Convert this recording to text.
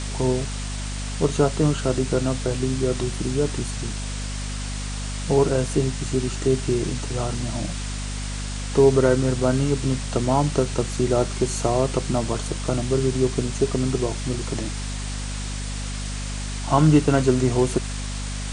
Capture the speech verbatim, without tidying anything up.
हो और चाहते हो शादी करना पहली या दूसरी या तीसरी, और ऐसे ही किसी रिश्ते के इंतज़ार में हो, तो बराए मेहरबानी अपनी तमाम तर तफसीलात के साथ अपना व्हाट्सएप का नंबर वीडियो के नीचे कमेंट बॉक्स में लिख दें। हम जितना जल्दी हो सके